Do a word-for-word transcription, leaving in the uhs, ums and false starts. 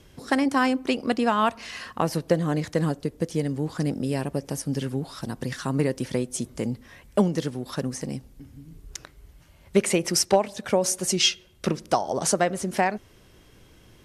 Wochenende heim bringt mir die Ware. Also dann habe ich dann halt etwa die am Wochenende mehr Arbeit als unter der Woche. Aber ich kann mir ja die Freizeit dann unter der Woche rausnehmen. Mhm. Wie sieht es aus? Bordercross, das ist brutal. Also wenn man es im Fernsehen